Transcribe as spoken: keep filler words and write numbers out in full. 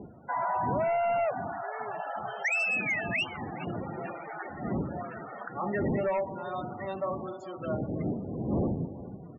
I'm going to get off now and hand over to the